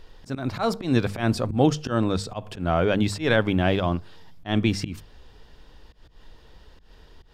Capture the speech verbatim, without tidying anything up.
And it has been the defence of most journalists up to now, and you see it every night on N B C.